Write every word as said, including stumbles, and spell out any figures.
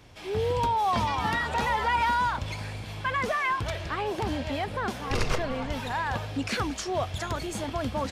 哇！班长加油！班长加油！哎呀，你别犯花，这林志晨，你看不出张好听喜欢帮你报仇。